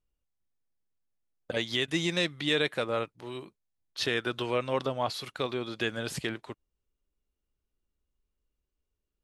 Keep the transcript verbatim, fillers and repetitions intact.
Ya yedi yine bir yere kadar bu şeyde duvarın orada mahsur kalıyordu. Daenerys gelip